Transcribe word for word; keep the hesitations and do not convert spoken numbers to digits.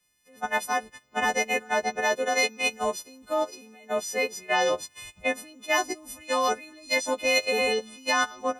Van a, van a tener una temperatura de menos cinco y menos seis grados. En fin, que hace un frío horrible y eso que el día, bueno,